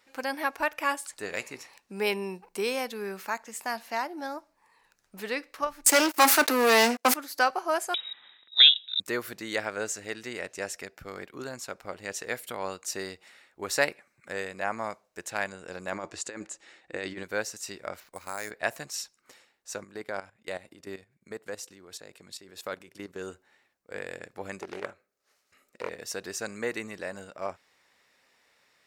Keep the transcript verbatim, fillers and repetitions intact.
på den her podcast. Det er rigtigt. Men det er du jo faktisk snart færdig med. Vil du ikke prøve at fortælle, hvorfor du, øh, hvorfor du stopper hos os? Det er jo fordi, jeg har været så heldig, at jeg skal på et udlandsophold her til efteråret til U S A. Øh, nærmere betegnet, eller nærmere bestemt uh, University of Ohio Athens, som ligger ja, i det midtvestlige U S A, kan man sige, hvis folk ikke lige ved, øh, hvorhen det ligger. Øh, så det er sådan midt ind i landet, og